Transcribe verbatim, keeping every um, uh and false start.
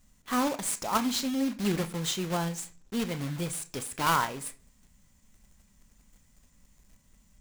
How astonishingly beautiful she was, even in this disguise!